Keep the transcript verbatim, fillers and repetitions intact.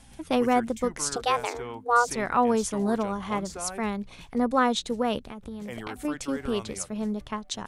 They read the books together, Walter always a little ahead of his friend, and obliged to wait at the end of every two pages for him to catch up.